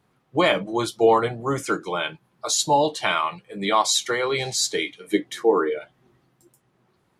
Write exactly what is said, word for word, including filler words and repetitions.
Webb was born in Rutherglen, a small town in the Australian state of Victoria.